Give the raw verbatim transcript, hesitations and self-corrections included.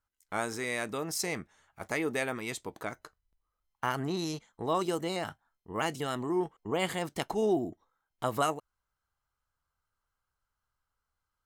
אז אדון סם, אתה יודע למה יש פה פקק? אני לא יודע. רדיו אמרו רכב תקוע, אבל